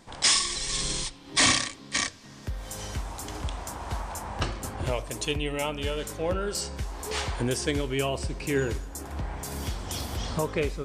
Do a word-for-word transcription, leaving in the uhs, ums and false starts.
I'll continue around the other corners and this thing will be all secured. Okay, so